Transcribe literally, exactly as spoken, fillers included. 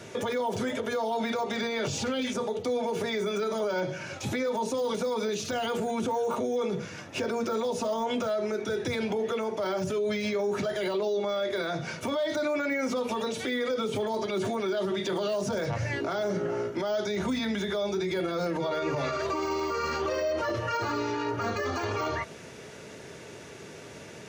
Van jaar of twee keer per jaar gaan we dat bij de eerste schrijs op Oktoberfeest en zitten er speelverzorgers zoals een sterrenvoet ook gewoon. Je doet een losse hand hè, met de teenboeken op, hè, zo wie ook lekker gaan lol maken. Hè. Voor wij weten nog niet eens wat we gaan spelen, dus we laten het gewoon eens even een beetje verrassen. Hè. Maar die goede muzikanten die kennen overal en van.